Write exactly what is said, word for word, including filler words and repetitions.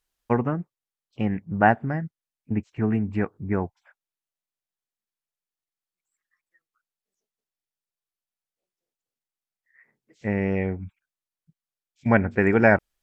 Gordon en Batman The Killing Jo- Joke. Eh, bueno, te digo la